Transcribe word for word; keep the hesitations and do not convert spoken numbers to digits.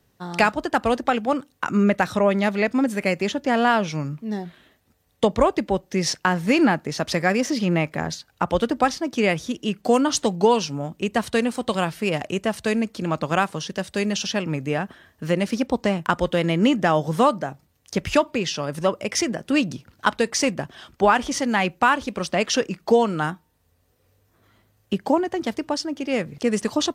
Α. Κάποτε τα πρότυπα λοιπόν με τα χρόνια βλέπουμε με τις δεκαετίες ότι αλλάζουν. Ναι. Το πρότυπο της αδύνατης αψεγάδιας της γυναίκας, από τότε που άρχισε να κυριαρχεί η εικόνα στον κόσμο, είτε αυτό είναι φωτογραφία, είτε αυτό είναι κινηματογράφος, είτε αυτό είναι social media, δεν έφυγε ποτέ. Από το ενενήντα, ογδόντα και πιο πίσω, εξήντα, του Ίγκη, από το εξήντα, που άρχισε να υπάρχει προς τα έξω εικόνα, η εικόνα ήταν και αυτή που άρχισε να κυριεύει. Και δυστυχώς